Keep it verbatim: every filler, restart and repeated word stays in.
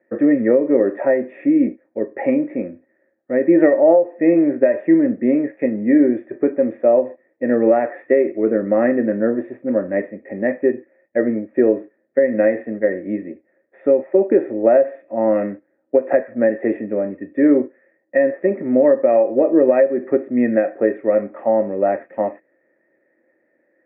or doing yoga or Tai Chi or painting, right? These are all things that human beings can use to put themselves in a relaxed state where their mind and their nervous system are nice and connected. Everything feels very nice and very easy. So focus less on what type of meditation do I need to do, and think more about what reliably puts me in that place where I'm calm, relaxed, confident.